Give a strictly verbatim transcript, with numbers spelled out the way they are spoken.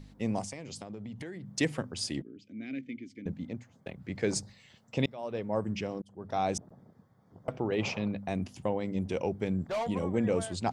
in Los Angeles now, they'll be very different receivers. And that I think is going to be interesting because Kenny Golladay, Marvin Jones were guys separation and throwing into open, you know, windows was not